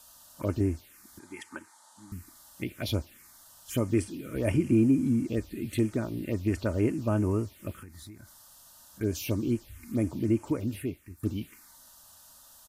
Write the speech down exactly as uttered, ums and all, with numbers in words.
Og det vidste man. Mm. Ikke? Altså, så hvis, jeg er helt enig i, at i tilgangen, at hvis der reelt var noget at kritisere, øh, som ikke, man, man ikke kunne anfægte, fordi